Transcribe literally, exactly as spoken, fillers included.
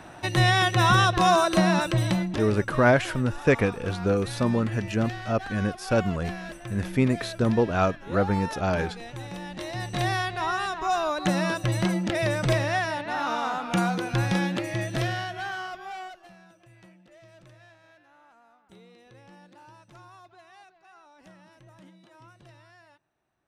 There was a crash from the thicket as though someone had jumped up in it suddenly, and the phoenix stumbled out, rubbing its eyes.